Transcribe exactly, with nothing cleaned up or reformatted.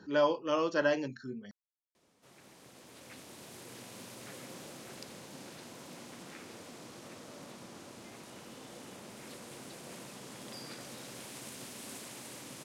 แล้วแล้วเราจะได้เงินคืนไหม